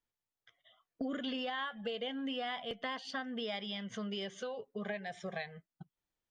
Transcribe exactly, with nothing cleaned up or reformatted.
Urlia, berendia eta sandiari entzun diezu hurrenez hurren.